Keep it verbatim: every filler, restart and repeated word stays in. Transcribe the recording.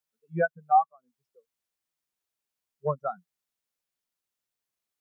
You have to knock on it just go one time.